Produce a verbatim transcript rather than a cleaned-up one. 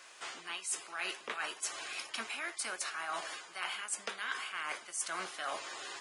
nice bright white compared to a tile that has not had the stone fill